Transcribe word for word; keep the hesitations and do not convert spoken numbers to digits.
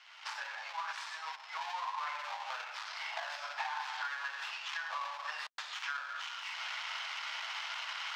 that you would assume your rightful place as the pastor and the teacher of this church.